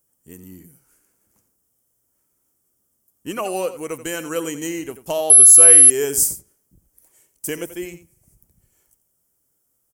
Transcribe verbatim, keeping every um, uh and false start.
in you. You know what would have been really neat of Paul to say is, Timothy,